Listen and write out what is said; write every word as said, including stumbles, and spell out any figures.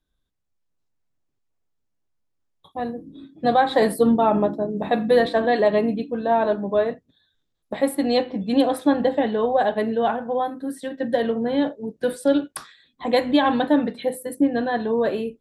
حلو. انا بعشق الزومبا عامه، بحب اشغل الاغاني دي كلها على الموبايل. بحس ان هي بتديني اصلا دافع، اللي هو اغاني اللي هو عارفه واحد اتنين تلاته وتبدا الاغنيه وتفصل. الحاجات دي عامه بتحسسني ان انا اللي هو ايه